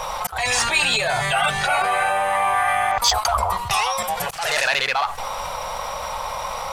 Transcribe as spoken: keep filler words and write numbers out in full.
Expedia dot com.